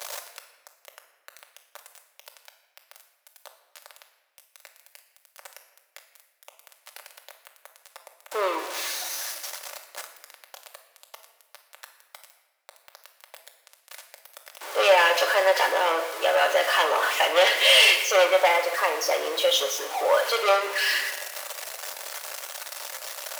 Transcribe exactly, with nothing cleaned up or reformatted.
对呀、啊，就看他涨到要不要再看了，反正现在就大家去看一下，您确实复活这边。